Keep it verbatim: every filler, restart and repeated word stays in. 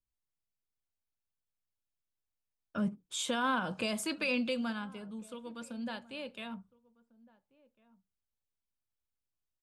अच्छा, कैसे पेंटिंग अच्छा, बनाते हो? दूसरों को कैसे पसंद पेंटिंग आती है बनाते क्या? हो? दूसरों को पसंद आती है क्या?